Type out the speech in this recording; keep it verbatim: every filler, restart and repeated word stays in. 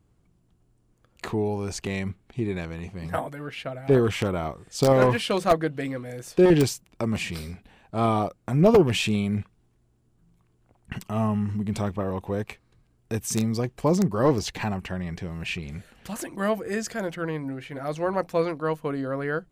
cool this game. He didn't have anything. No, they were shut out. They were shut out. So that just shows how good Bingham is. They're just a machine. Uh, another machine um, we can talk about real quick. It seems like Pleasant Grove is kind of turning into a machine. Pleasant Grove is kind of turning into a machine. I was wearing my Pleasant Grove hoodie earlier.